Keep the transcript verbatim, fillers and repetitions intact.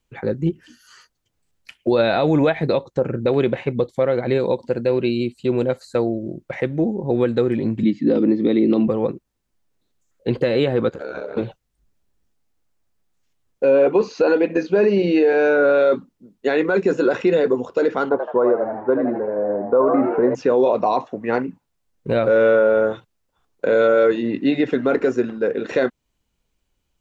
الحاجات دي. واول واحد اكتر دوري بحب اتفرج عليه واكتر دوري فيه منافسه وبحبه هو الدوري الانجليزي، ده بالنسبه لي نمبر واحد. انت ايه هيبقى ترتيبك؟ آه، بص انا بالنسبه لي آه، يعني المركز الاخير هيبقى مختلف عنك شويه. بالنسبه لي الدوري الفرنسي هو اضعفهم يعني. اه. آه، آه، ي- يجي في المركز ال- الخامس.